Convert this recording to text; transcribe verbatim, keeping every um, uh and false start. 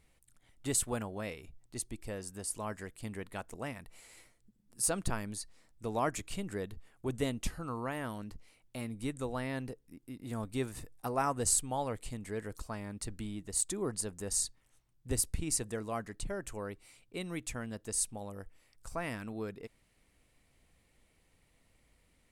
just went away just because this larger kindred got the land. Sometimes the larger kindred would then turn around and give the land, you know, give allow this smaller kindred or clan to be the stewards of this this piece of their larger territory, in return that this smaller clan would